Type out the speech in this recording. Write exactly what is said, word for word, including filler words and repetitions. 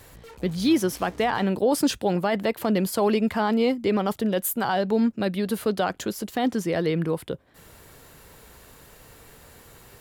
Mit Jesus wagt er einen großen Sprung weit weg von dem souligen Kanye, den man auf dem letzten Album My Beautiful Dark Twisted Fantasy erleben durfte.